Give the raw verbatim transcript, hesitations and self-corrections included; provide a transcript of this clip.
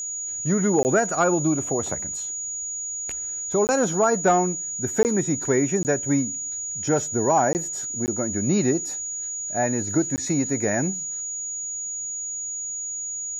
You do all that, I will do the four seconds. So let us write down the famous equation that we just derived. We're going to need it, and it's good to see it again.